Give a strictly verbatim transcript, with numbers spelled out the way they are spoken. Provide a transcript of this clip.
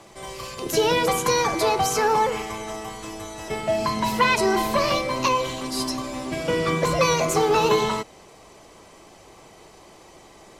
Tears that still drip sore, fragile frame aged with misery.